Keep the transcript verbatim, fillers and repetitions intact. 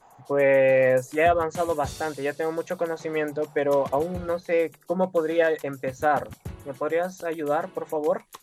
pues ya he avanzado bastante, ya tengo mucho conocimiento, pero aún no sé cómo podría empezar. ¿Me podrías ayudar, por favor?